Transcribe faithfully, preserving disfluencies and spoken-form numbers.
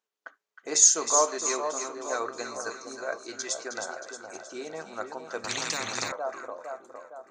Esso gode di autonomia organizzativa e gestionale e tiene una contabilità propria.